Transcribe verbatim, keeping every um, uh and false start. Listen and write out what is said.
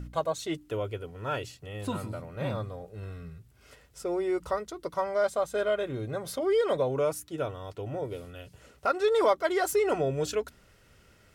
正しいってわけでもないしね。そうそうなんだろうね、うん、あのうんそういうかんちょっと考えさせられる。でもそういうのが俺は好きだなと思うけどね。単純に分かりやすいのも面白く